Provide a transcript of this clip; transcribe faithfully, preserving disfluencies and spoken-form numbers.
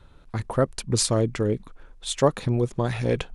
I crept beside Drake, struck him with my head,